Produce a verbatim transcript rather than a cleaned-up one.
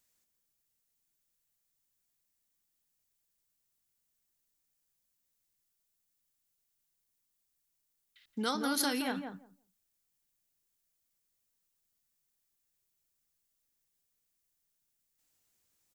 No, no lo sabía.